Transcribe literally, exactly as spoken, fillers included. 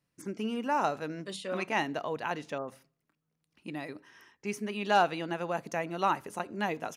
something you love. And, For sure. and again, the old adage of, you know, do something you love and you'll never work a day in your life. It's like, no, that's